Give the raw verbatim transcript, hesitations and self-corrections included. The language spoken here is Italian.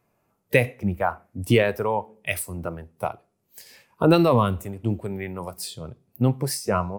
tecnica dietro è fondamentale. Andando avanti dunque nell'innovazione, non possiamo